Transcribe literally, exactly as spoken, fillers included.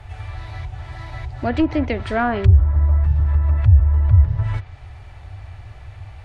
What do you think they're drawing?